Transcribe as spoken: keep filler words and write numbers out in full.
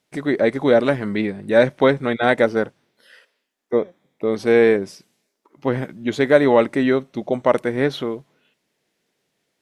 que cui- hay que cuidarlas en vida. Ya después no hay nada que hacer. To- Entonces, pues yo sé que al igual que yo, tú compartes eso.